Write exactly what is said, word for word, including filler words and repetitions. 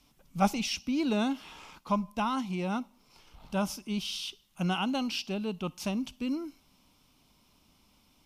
Was ich spiele, kommt daher, dass ich an einer anderen Stelle Dozent bin